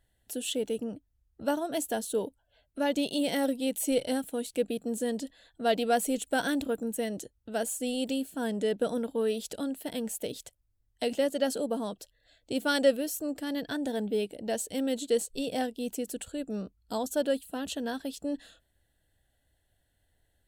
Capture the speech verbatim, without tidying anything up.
zu schädigen. Warum ist das so? Weil die I R G C ehrfurchtgebietend sind, weil die Basij beeindruckend sind, was sie, die Feinde, beunruhigt und verängstigt, erklärte das Oberhaupt. Die Feinde wüssten keinen anderen Weg, das Image des I R G C zu trüben, außer durch falsche Nachrichten